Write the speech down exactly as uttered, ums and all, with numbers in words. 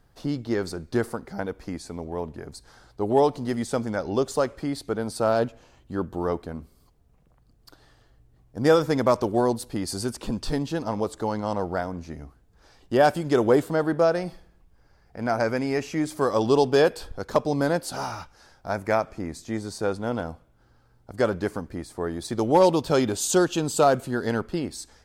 He gives a different kind of peace than the world gives. The world can give you something that looks like peace, but inside you're broken. And the other thing about the world's peace is it's contingent on what's going on around you. Yeah, if you can get away from everybody and not have any issues for a little bit, a couple of minutes, ah, I've got peace. Jesus says, no, no, I've got a different peace for you. See, the world will tell you to search inside for your inner peace.